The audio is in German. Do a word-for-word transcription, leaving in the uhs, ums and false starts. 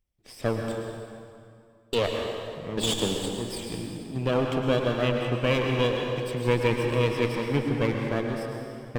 Sound. Ja, das stimmt. Jetzt in der Autobahn an einem vorbei, oder beziehungsweise als er jetzt an mir vorbeigefahren ist,